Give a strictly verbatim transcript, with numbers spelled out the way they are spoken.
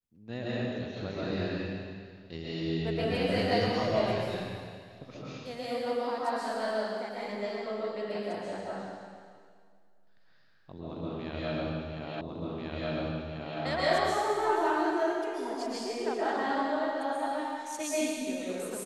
Ne oynayacaklar yani? Bebek Ee, hangisi? Yeni yılın parçaları, yani yeni yılın bebek yapacaklar. Allah'ım ya Rabbim ya Allah'ım ya Rabbim ya. Evet, o zaman farkındalık yok maçın değil de ben onları daha sonra şey diyorum.